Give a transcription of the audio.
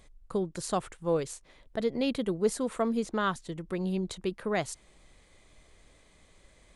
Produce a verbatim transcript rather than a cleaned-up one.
called the soft voice, but it needed a whistle from his master to bring him to be caressed.